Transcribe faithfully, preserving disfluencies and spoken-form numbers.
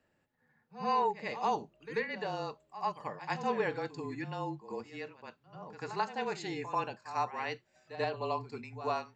Okay. Oh, literally the occur. I thought we were going to, you know, go here, but no. Because last time actually found a card, right, that belonged to Ningguang.